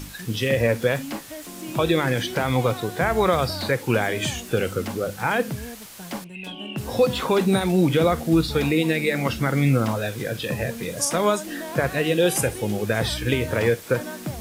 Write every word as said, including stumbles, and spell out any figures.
zé hé pé hagyományos támogató tábora az szekuláris törökökből állt. Hogy, hogy nem úgy alakulsz, hogy lényegében most már minden a Levi a zé hé pére szavaz, tehát egy ilyen összefonódás létrejött